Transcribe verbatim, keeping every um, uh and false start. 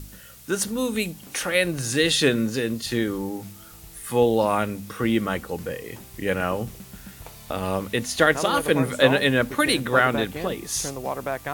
This movie transitions into full-on pre-Michael Bay, you know? Um, it starts off in, in, in a pretty grounded place. Turn the water back on.